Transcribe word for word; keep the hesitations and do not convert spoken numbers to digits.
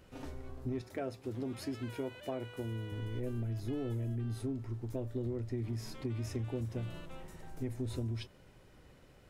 Neste caso, portanto, não preciso me preocupar com N mais um ou N menos um, porque o calculador teve isso, teve isso em conta em função dos